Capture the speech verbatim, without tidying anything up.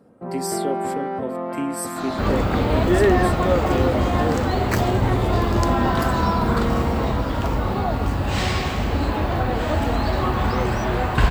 Disruption of these feedback